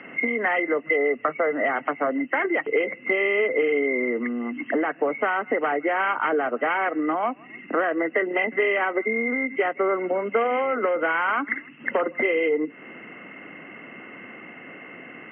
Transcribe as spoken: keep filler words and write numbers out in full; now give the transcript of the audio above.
China y lo que pasó, ha pasado en Italia, es que eh, la cosa se vaya a alargar, ¿no? Realmente el mes de abril ya todo el mundo lo da porque